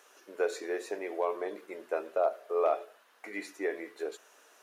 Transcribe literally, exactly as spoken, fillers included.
decideixen igualment intentar la cristianització.